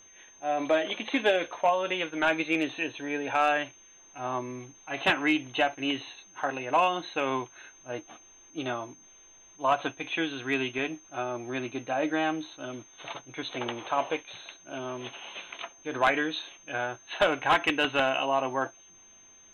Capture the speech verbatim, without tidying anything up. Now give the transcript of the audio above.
Um, but you can see the quality of the magazine is, is really high. Um, I can't read Japanese hardly at all, so like, you know, lots of pictures is really good. Um, really good diagrams, um, interesting topics, um, good writers. Uh, so Kaken does a, a lot of work